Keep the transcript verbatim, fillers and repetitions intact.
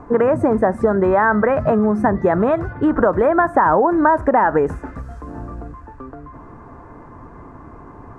sensación de hambre en un santiamén y problemas aún más graves.